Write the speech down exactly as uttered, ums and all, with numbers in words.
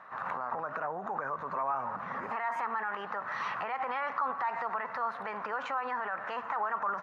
Claro. Con el trabuco, que es otro trabajo. Gracias, Manolito. Era tener el contacto por estos veintiocho años de la orquesta, bueno, por los